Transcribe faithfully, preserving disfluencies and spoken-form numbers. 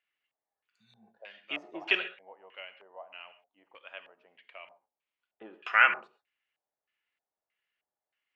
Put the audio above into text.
He's, he's gonna. What you're going through right now, you've got the hemorrhaging to come. He's crammed.